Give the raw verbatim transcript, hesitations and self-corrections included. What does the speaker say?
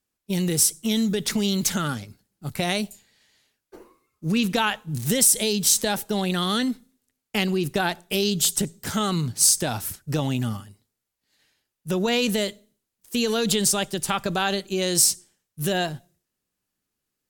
in this in-between time, okay? We've got this age stuff going on, and we've got age to come stuff going on. The way that theologians like to talk about it is the